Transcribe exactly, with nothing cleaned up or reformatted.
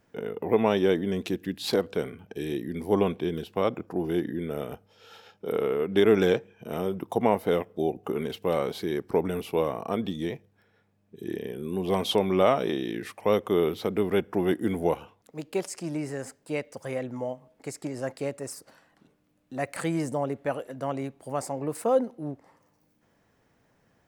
Euh, vraiment, il y a une inquiétude certaine et une volonté, n'est-ce pas, de trouver une, euh, des relais, hein, de comment faire pour que, n'est-ce pas, ces problèmes soient endigués. Et nous en sommes là et je crois que ça devrait trouver une voie. Mais qu'est-ce qui les inquiète réellement? Qu'est-ce qui les inquiète? Est-ce la crise dans les, dans les provinces anglophones ou